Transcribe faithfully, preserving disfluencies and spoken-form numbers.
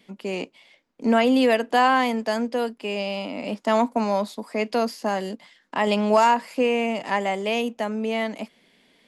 que no hay libertad en tanto que estamos como sujetos al, al lenguaje, a la ley también. Es